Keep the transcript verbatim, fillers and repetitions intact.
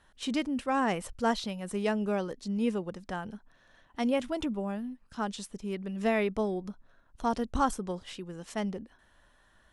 She didn't rise, blushing as a young girl at Geneva would have done, and yet Winterbourne, conscious that he had been very bold, thought it possible she was offended.